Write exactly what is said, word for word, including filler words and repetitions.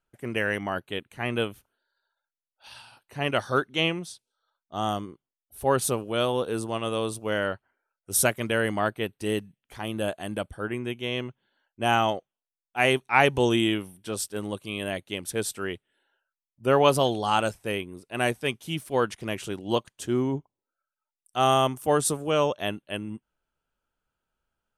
secondary market kind of kind of hurt games. Um, Force of Will is one of those where the secondary market did kind of end up hurting the game. Now, I I believe, just in looking at that game's history, there was a lot of things, and I think Keyforge can actually look to um, Force of Will and and